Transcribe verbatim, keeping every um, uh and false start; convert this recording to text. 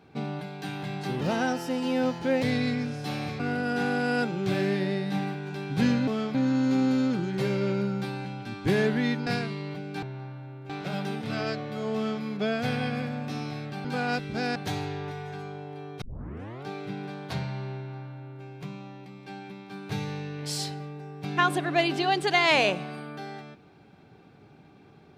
So I'll sing your praise. Hallelujah. Buried now, I'm not going back. My past. How's everybody doing today?